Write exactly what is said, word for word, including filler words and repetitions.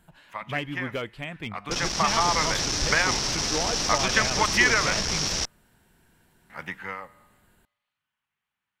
Maybe we go camping. Aducem paharele, bem, aducem potirele. Adică